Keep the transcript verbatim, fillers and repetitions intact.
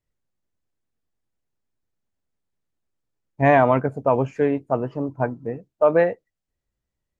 হ্যাঁ, আমার কাছে তো অবশ্যই সাজেশন থাকবে। তবে